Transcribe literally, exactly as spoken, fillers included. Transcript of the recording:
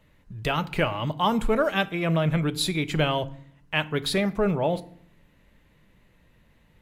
dot com, on Twitter at A M nine hundred C H M L, at Rick Samprin. We're all